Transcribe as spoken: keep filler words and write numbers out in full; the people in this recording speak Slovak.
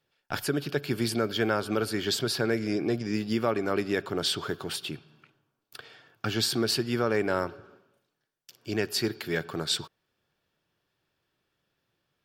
A chceme ti taky vyznať, že nás mrzí, že sme sa niekdy, niekdy dívali na ľudí ako na suché kosti. A že sme sa dívali aj na iné cirkvi ako na suché.